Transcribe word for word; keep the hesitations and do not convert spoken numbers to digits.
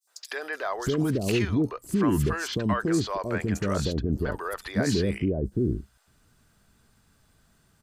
Extended hours with Cube from First Arkansas Bank and Trust. Member F D I C.